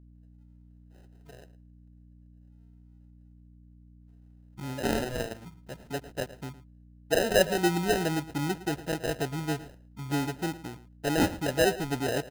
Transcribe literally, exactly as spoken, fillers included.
Das ist eine Eliminierung, damit Sie nicht den Zeitalter dieses Bildes finden. Dann ist eine Welt, die wir